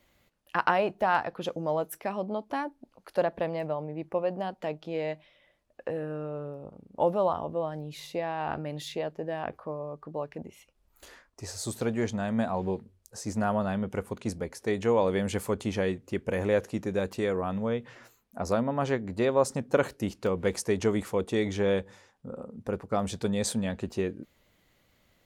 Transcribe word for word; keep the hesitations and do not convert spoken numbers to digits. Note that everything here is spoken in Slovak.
A aj tá akože umelecká hodnota, ktorá pre mňa je veľmi výpovedná, tak je e, oveľa, oveľa nižšia a menšia teda, ako, ako bola kedysi. Ty sa sústreďuješ najmä, alebo si známa najmä pre fotky z backstageov, ale viem, že fotíš aj tie prehliadky, teda tie runway. A zaujíma ma, že kde je vlastne trh týchto backstageových fotiek, že predpokladám, že to nie sú nejaké tie